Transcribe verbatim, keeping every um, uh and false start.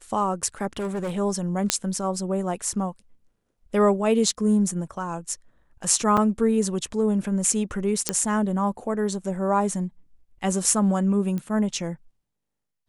Fogs crept over the hills and wrenched themselves away like smoke. There were whitish gleams in the clouds. A strong breeze which blew in from the sea produced a sound in all quarters of the horizon, as of someone moving furniture.